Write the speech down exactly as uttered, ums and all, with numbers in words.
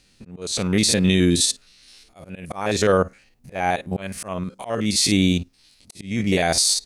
was some recent news of an advisor that went from R B C to U B S